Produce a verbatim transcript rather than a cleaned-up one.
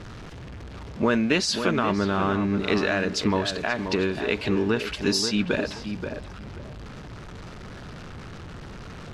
When this when phenomenon, this phenomenon is at its, is most, at its active, most active, it can lift it can the seabed.